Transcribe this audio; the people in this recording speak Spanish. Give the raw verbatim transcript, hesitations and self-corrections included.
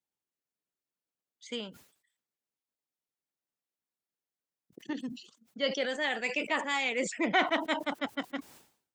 Sí. Yo quiero saber de qué casa eres.